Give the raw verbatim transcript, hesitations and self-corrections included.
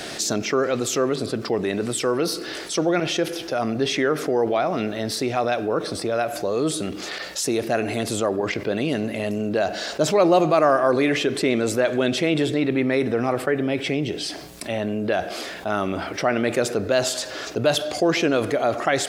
center of the service instead of toward the end of the service. So we're going to shift um, this year for a while and, and see how that works and see how that flows and see if that enhances our worship any. And, and uh, that's what I love about our, our leadership team is that when changes need to be made, they're not afraid to make changes. And uh, um, trying to make us the best, the best portion of, of Christ's